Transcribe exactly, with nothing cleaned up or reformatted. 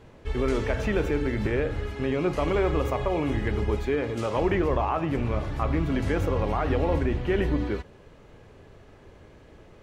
இவர்கள் கட்சியில் சேர்ந்துக்கிட்டு இன்னைக்கு வந்து தமிழகத்தில் சட்டம் ஒழுங்கு கெட்டு போச்சு, இல்லை ரவுடிகளோட ஆதிக்கம் அப்படின்னு சொல்லி பேசுறதெல்லாம் எவ்வளோ பெரிய கேலி கூத்து.